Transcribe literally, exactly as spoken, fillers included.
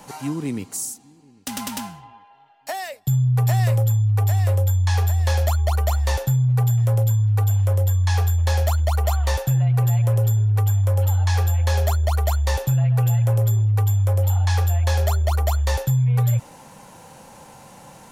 Euremix.